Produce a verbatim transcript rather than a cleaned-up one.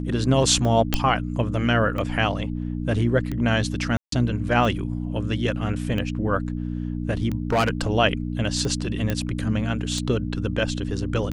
It is no small part of the merit of Halley that he recognized the transcendent value of the yet unfinished work, that he brought it to light and assisted in its becoming understood to the best of his ability.